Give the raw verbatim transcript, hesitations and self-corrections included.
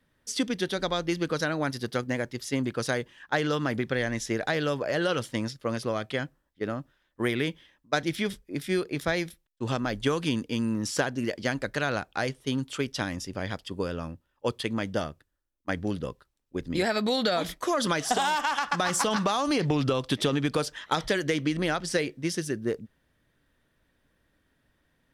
stupid to talk about this because I don't want to talk negative thing because I, I love my Vyperian seed. I love a lot of things from Slovakia, you know, really. But if you if you if I to have my jogging in Sadyanka Krala, I think three times if I have to go alone or take my dog, my bulldog with me. You have a bulldog? Of course, my son my son bought me a bulldog to tell me because after they beat me up, say this is the